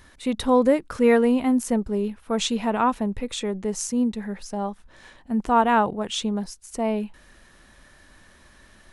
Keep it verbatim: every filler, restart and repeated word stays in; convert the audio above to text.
She told it clearly and simply, for she had often pictured this scene to herself and thought out what she must say.